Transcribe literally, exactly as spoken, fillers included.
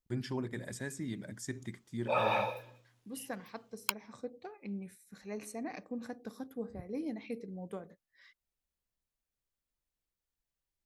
بين شغلك الاساسي يبقى كسبت كتير قوي. بص انا حاطه الصراحه خطه اني في خلال سنه اكون خدت خطوه فعليه ناحيه الموضوع ده.